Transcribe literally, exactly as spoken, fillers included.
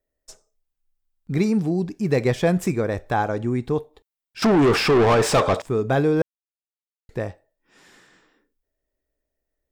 Greenwood idegesen cigarettára gyújtott, súlyos sóhaj szakadt föl belőle, de